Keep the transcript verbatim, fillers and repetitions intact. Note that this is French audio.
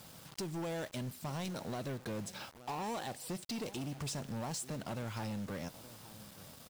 activewear, and fine leather goods, all at fifty to eighty percent less than other high-end brands.